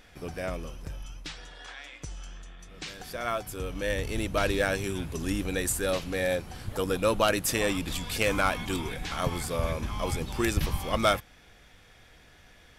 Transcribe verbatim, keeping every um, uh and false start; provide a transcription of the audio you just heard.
Go download that. Man, shout out to, man, anybody out here who believe in themselves, man. Don't let nobody tell you that you cannot do it. I was um I was in prison for I'm not